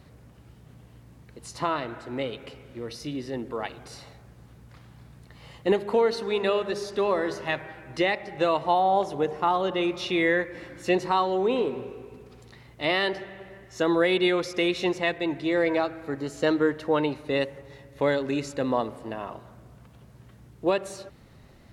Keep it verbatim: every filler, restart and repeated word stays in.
It's time to make your season bright. And of course, we know the stores have decked the halls with holiday cheer since Halloween. And some radio stations have been gearing up for December twenty-fifth for at least a month now. What's